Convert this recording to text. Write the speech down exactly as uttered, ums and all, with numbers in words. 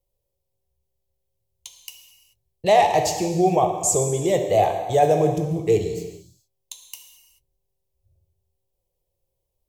ɗaya a cikin goma sau miliyan ɗaya ya zama dubu ɗari.